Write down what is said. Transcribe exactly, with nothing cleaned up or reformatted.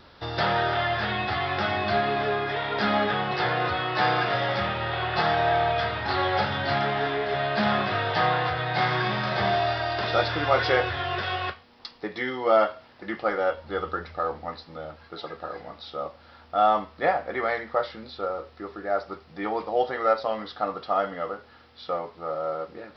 So that's pretty much it. They do uh, they do play that the other bridge part once and the this other part once. So um, yeah. Anyway, any questions? Uh, feel free to ask. The the, the whole thing with that song is kind of the timing of it. So uh, yeah.